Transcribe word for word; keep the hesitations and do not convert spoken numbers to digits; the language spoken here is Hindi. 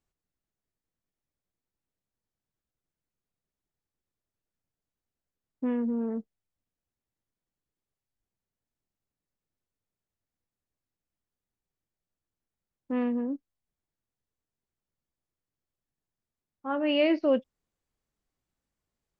हम्म हम्म। हम्म हम्म। हाँ मैं यही सोच।